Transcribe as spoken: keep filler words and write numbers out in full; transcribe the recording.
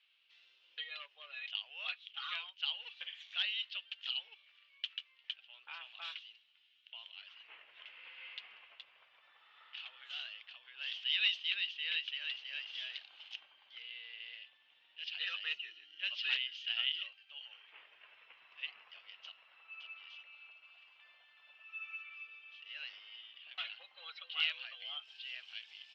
點解我幫你？走啊！繼續走，繼續走。放放埋先，放埋先。扣血啦你，扣血啦你，死啦你死啦你死啦你死啦你死啦你死啦你！耶！一齊死，一齊死都好。誒，有嘢執，執嘢先。死啦你！係咪？唔好過衝埋嗰度啊 ！J M 喺邊